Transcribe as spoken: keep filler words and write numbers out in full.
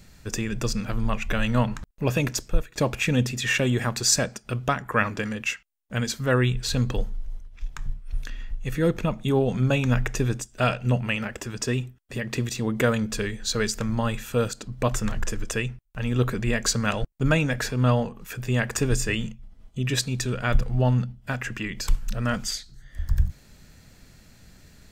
that doesn't have much going on. Well, I think it's a perfect opportunity to show you how to set a background image, and it's very simple. If you open up your main activity, uh, not main activity, the activity we're going to, so it's the My First Button activity, and you look at the X M L, the main X M L for the activity, you just need to add one attribute, and that's